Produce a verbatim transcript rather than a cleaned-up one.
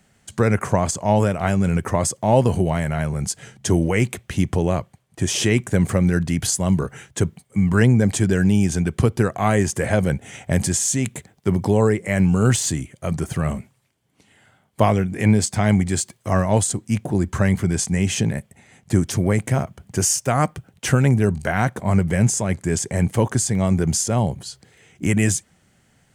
spread across all that island and across all the Hawaiian Islands to wake people up, to shake them from their deep slumber, to bring them to their knees and to put their eyes to heaven and to seek the glory and mercy of the throne. Father, in this time, we just are also equally praying for this nation to, to wake up, to stop turning their back on events like this and focusing on themselves. It is